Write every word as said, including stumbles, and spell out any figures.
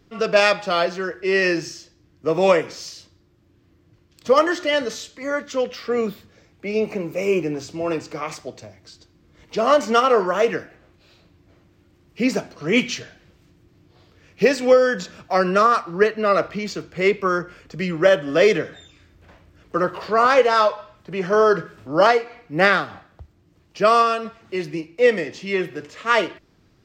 the baptizer is the voice. To understand the spiritual truth being conveyed in this morning's gospel text, John's not a writer. He's a preacher. His words are not written on a piece of paper to be read later, but are cried out to be heard right now. John is the image. He is the type